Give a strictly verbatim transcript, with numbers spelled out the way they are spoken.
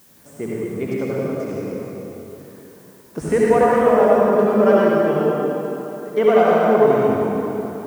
Step extra হচ্ছে। তো save পরে আমরা করা কিন্তু এবার আমরা কোড লিখব।